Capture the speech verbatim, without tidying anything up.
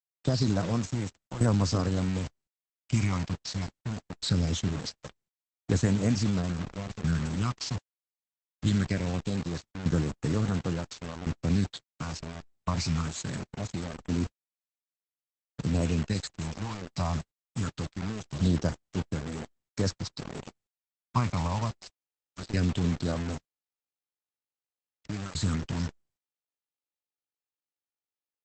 Käsillä on siis ohjelmasarjamme kirjoituksia yksinäisyydestä. Ja sen ensimmäinen varsinainen jakso. Viime kerralla kenties kuuntelitte johdantojaksoa, mutta nyt pääsee varsinaiseen asiaan, eli näiden tekstien luetaan ja toki myös niitä tukevia keskusteluita. Paikalla ovat asiantuntijamme, asiantuntija